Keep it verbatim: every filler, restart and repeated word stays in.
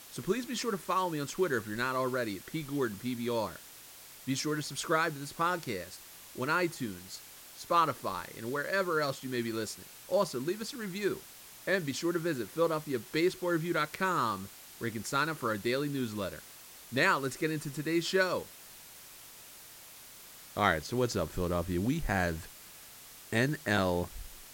So please be sure to follow me on Twitter if you're not already at P Gordon P B R. Be sure to subscribe to this podcast on iTunes, Spotify, and wherever else you may be listening. Also, leave us a review. And be sure to visit Philadelphia Baseball Review dot com where you can sign up for our daily newsletter. Now, let's get into today's show. All right, so what's up, Philadelphia? We have N L